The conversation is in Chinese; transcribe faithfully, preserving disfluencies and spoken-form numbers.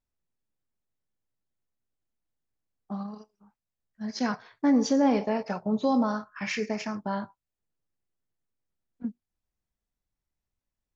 哦，那这样，那你现在也在找工作吗？还是在上班？嗯